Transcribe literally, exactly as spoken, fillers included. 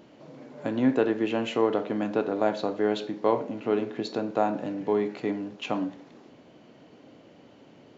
A New television Show documented The Lives of various People including Kirsten Tan and Boey Kim Cheng